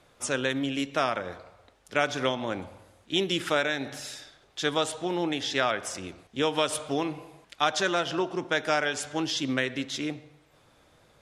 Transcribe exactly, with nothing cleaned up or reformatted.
Forțele militare, dragi români, indiferent ce vă spun unii și alții, eu vă spun același lucru pe care îl spun și medicii,